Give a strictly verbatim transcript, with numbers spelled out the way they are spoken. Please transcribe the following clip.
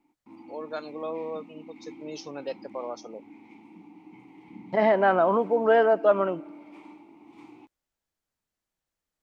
ওর গানগুলো হচ্ছে তুমি শুনে দেখতে পারো আসলে। হ্যাঁ হ্যাঁ না না অনুপম রায়ের তো আমি অনেক